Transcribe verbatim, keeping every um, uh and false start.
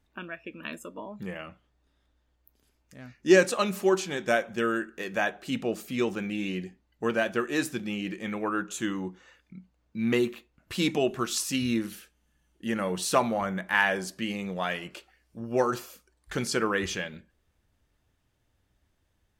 unrecognizable. Yeah. Yeah. Yeah, it's unfortunate that there that people feel the need, or that there is the need in order to make people perceive, you know, someone as being like worth consideration.